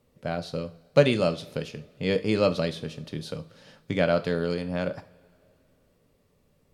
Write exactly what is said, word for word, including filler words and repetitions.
bass. So, but he loves fishing. He he loves ice fishing too. So we got out there early and had a